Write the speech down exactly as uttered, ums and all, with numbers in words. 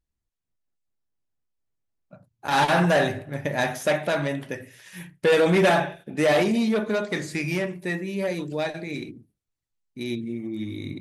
Ándale, exactamente. Pero mira, de ahí yo creo que el siguiente día igual y,